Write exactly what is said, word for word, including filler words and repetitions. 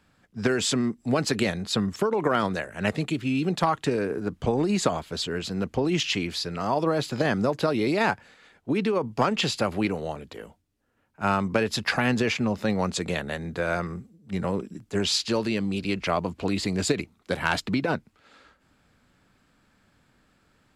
there's some, once again, some fertile ground there. And I think if you even talk to the police officers and the police chiefs and all the rest of them, they'll tell you, yeah, we do a bunch of stuff we don't want to do. Um, but it's a transitional thing once again. And, um, you know, there's still the immediate job of policing the city that has to be done.